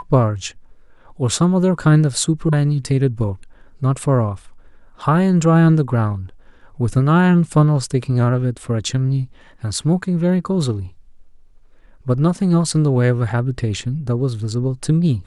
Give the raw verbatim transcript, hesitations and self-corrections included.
barge, or some other kind of super-annotated boat, not far off, high and dry on the ground, with an iron funnel sticking out of it for a chimney and smoking very cozily. But nothing else in the way of a habitation that was visible to me.